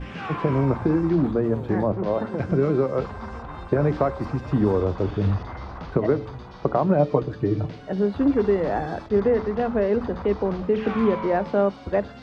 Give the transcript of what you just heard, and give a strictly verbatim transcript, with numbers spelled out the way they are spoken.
Jeg kan nogle fede hjul med hjem til mig. Så det var så, det har han ikke sagt de sidste ti år i hvert fald. Så ja. Hvem? Hvor gamle er folk, der skater? Altså jeg synes jo, det er, det er jo det, det er derfor, jeg elsker skateboarding. Det er fordi, at det er så bredt.